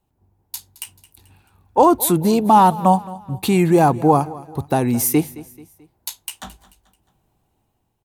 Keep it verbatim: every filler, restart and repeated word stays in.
Otu n'ime anọ nke iri abụọ pụtara ise.